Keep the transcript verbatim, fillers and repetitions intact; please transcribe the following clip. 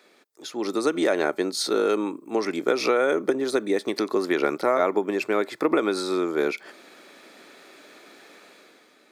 służy do zabijania, więc y, możliwe, że będziesz zabijać nie tylko zwierzęta, albo będziesz miał jakieś problemy z, wiesz,